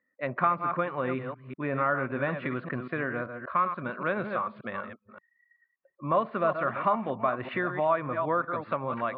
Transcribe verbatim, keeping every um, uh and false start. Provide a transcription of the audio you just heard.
and consequently, Leonardo da Vinci was considered a consummate Renaissance man. Most of us are humbled by the sheer volume of work of someone like